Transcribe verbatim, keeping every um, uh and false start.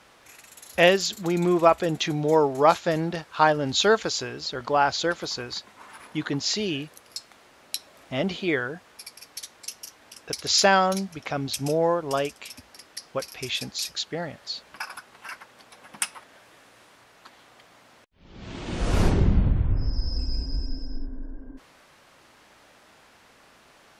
As we move up into more roughened Highland surfaces or glass surfaces, you can see and hear that the sound becomes more like what patients experience.